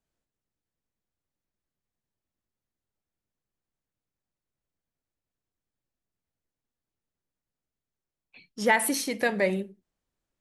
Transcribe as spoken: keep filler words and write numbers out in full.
Já assisti também.